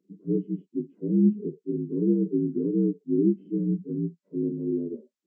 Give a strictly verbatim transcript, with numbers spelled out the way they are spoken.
It passes the towns of Bundala, Bingala, Gravesend and Palamalava.